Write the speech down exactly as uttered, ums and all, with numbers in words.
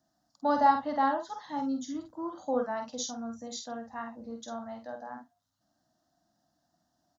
مادر پدراتون همینجوری گول خوردن که شما زشتا رو تحویل جامعه دادن.